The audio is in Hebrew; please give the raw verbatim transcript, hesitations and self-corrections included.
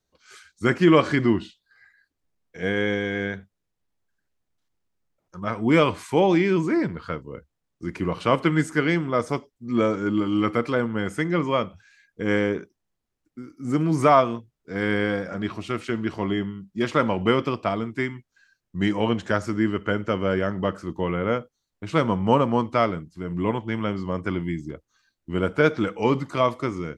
זה כאילו החידוש. We are four years in, חבר'ה. זה כאילו עכשיו אתם נזכרים לעשות, לתת להם סינגלס רן. זה מוזר. אני חושב שהם יכולים, יש להם הרבה יותר טלנטים מאורנג' קאסדי ופנטה והיאנג בקס וכל אלה. יש להם המון המון טלנט, והם לא נותנים להם זמן טלוויזיה. ולתת לעוד קרב כזה,